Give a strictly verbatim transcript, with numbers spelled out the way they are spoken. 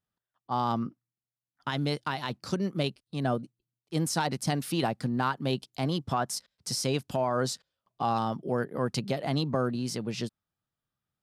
Um, I, I I couldn't make, you know, inside of ten feet, I could not make any putts to save pars um, or or to get any birdies. It was just